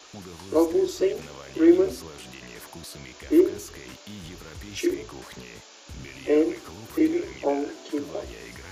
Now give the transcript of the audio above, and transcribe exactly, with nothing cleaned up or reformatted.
удовольствие соревнований, наслаждение вкусами кавказской и европейской кухни, бильярдный клуб «Пирамида», твоя игра.